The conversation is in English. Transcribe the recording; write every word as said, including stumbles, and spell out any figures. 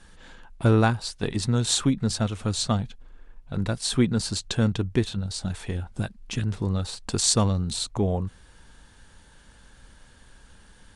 Alas, there is no sweetness out of her sight, and that sweetness has turned to bitterness, I fear, that gentleness to sullen scorn.